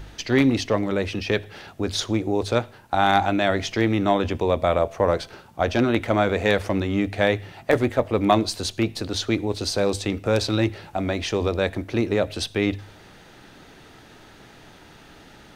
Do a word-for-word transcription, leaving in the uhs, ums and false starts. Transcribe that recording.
Extremely strong relationship with Sweetwater, uh, and they're extremely knowledgeable about our products. I generally come over here from the U K every couple of months to speak to the Sweetwater sales team personally and make sure that they're completely up to speed.